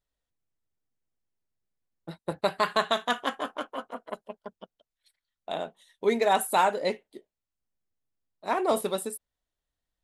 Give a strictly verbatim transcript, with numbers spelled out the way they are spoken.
Ah, o engraçado é que. Ah, não, se você